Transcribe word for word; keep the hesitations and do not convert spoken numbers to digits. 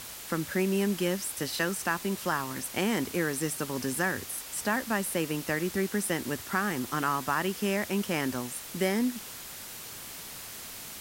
From premium gifts to show-stopping flowers and irresistible desserts, start by saving thirty-three percent with Prime on all body care and candles. Then